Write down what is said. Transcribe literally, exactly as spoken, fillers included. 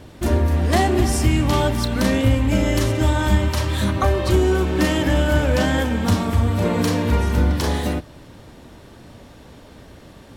Let me see what spring is like on Jupiter and Mars.